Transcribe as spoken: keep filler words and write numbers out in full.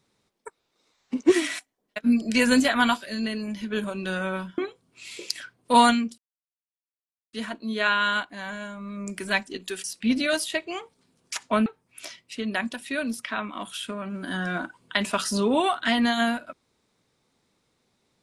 Ähm, Wir sind ja immer noch in den Hibbelhunde. Und wir hatten ja ähm, gesagt, ihr dürft Videos schicken. Und vielen Dank dafür. Und es kam auch schon äh, einfach so eine